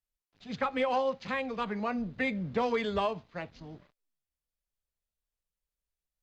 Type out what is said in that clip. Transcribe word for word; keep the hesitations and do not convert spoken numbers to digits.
She's got me all tangled up in one big doughy love pretzel.